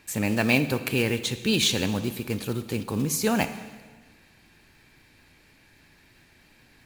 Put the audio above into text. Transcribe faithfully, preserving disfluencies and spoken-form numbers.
Questo emendamento, che recepisce le modifiche introdotte in Commissione,